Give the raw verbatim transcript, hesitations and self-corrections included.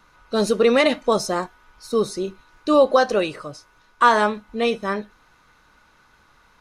Con su primera esposa, Susie, tuvo cuatro hijos: Adam, Nathan,